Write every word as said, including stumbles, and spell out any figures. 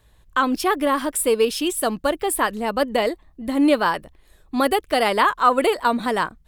आमच्या ग्राहक सेवेशी संपर्क साधल्याबद्दल धन्यवाद. मदत करायला आवडेल आम्हाला.